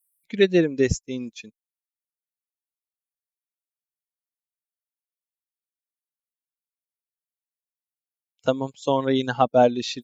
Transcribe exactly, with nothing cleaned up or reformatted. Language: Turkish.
Teşekkür ederim desteğin için. Tamam, sonra yine haberleşiriz.